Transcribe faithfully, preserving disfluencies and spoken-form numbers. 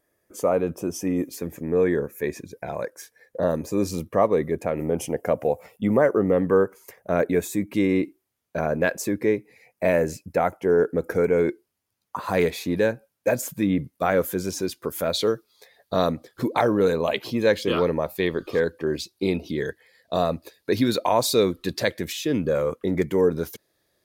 Excited to see some familiar faces, Alex. Um, so this is probably a good time to mention a couple. You might remember uh, Yosuke uh, Natsuki as Doctor Makoto Hayashida. That's the biophysicist professor um, who I really like. He's actually yeah. one of my favorite characters in here. Um, but he was also Detective Shindo in Ghidorah the Three.